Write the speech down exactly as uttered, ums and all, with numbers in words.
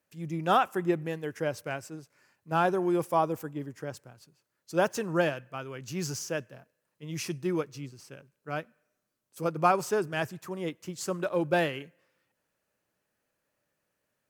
If you do not forgive men their trespasses, neither will your Father forgive your trespasses. So that's in red, by the way. Jesus said that. And you should do what Jesus said, right? So what the Bible says, Matthew twenty-eight, teach them to obey.